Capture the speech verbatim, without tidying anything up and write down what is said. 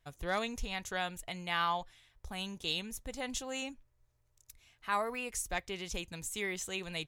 of throwing tantrums and now playing games potentially. How are we expected to take them seriously when they